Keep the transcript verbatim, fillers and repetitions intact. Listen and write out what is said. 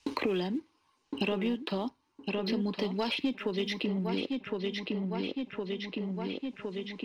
królem, robił to, co mu te właśnie człowieczki, właśnie człowieczki, właśnie człowieczki, właśnie człowieczki